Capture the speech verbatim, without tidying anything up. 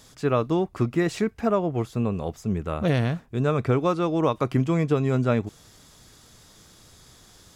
할지라도 그게 실패라고 볼 수는 없습니다. 네. 왜냐하면 결과적으로 아까 김종인 전 위원장이